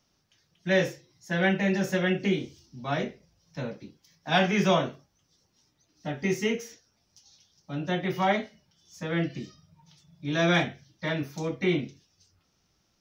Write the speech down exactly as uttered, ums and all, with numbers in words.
plus seven tens are seventy by thirty. Add these all. thirty-six, one thirty-five, seventy, eleven, ten, fourteen,